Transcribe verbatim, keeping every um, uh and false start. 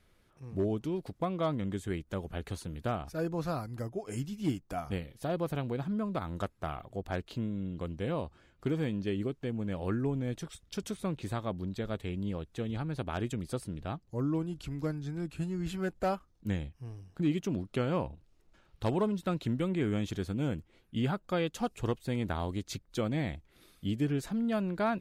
음. 모두 국방과학연구소에 있다고 밝혔습니다. 사이버사 안 가고 에이디디에 있다. 네, 사이버사령부에는 한 명도 안 갔다고 밝힌 건데요. 그래서 이제 이것 때문에 언론의 추, 추측성 기사가 문제가 되니 어쩌니 하면서 말이 좀 있었습니다. 언론이 김관진을 괜히 의심했다? 네. 음. 근데 이게 좀 웃겨요. 더불어민주당 김병기 의원실에서는 이 학과의 첫 졸업생이 나오기 직전에 이들을 삼 년간